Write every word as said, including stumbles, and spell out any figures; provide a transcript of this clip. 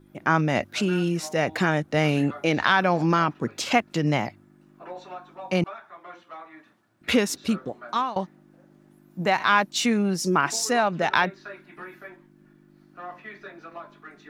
I'm at peace, that kind of thing. And I don't mind protecting that and piss people off that I choose myself, that I... There are a few things I'd like to bring to you.